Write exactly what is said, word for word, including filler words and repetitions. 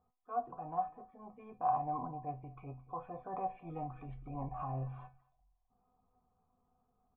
Dort übernachteten sie bei einem Universitätsprofessor, der vielen Flüchtlingen half.